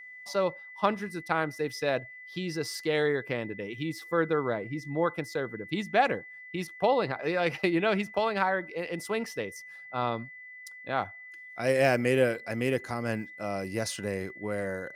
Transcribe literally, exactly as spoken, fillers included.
Also, hundreds of times they've said he's a scarier candidate. He's further right. He's more conservative. He's better. He's polling, like, you know, he's polling higher in, in swing states. Um, yeah. I, I made a, I made a comment uh, yesterday where